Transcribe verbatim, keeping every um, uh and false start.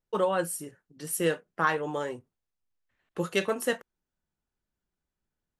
neurose de ser pai ou mãe. Porque quando você